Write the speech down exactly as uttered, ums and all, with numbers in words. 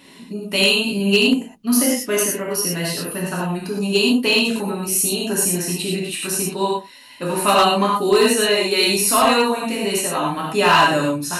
entende, ninguém, não sei se vai ser pra você, mas eu pensava muito, ninguém entende como eu me sinto, assim, no sentido de, tipo assim, pô, eu vou falar alguma coisa e aí só eu vou entender, sei lá, uma piada, um